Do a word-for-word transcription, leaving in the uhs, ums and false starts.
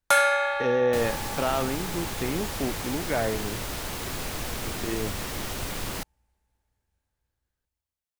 é, para além do tempo e lugar, né? Porque